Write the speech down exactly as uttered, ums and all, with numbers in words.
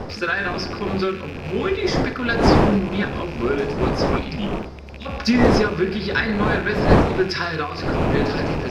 drei rauskommen soll, obwohl die Spekulationen mehr auf World War zwei liegen. Ob dieses Jahr wirklich ein neuer Resident Evil Teil rauskommen wird, halte ich